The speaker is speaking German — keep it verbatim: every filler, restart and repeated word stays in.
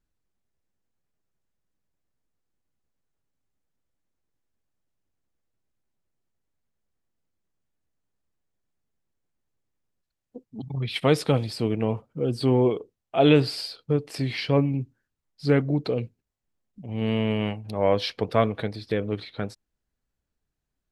Oh, ich weiß gar nicht so genau. Also alles hört sich schon sehr gut an. Hm, aber spontan könnte ich dir wirklich keins.